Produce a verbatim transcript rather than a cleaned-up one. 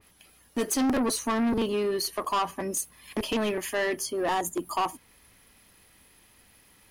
The timber was formerly used for coffins and occasionally referred to as the coffin.